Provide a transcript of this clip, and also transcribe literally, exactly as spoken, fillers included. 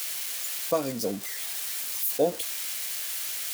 Par exemple, entre